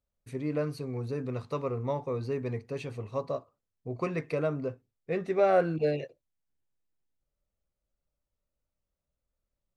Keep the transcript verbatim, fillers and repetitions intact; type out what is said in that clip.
فريلانسنج وازاي بنختبر الموقع وازاي بنكتشف الخطأ وكل الكلام ده. انت بقى ال...